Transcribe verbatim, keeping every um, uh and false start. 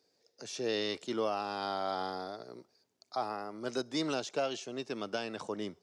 שכאילו המדדים להשקעה הראשונית הם עדיין נכונים.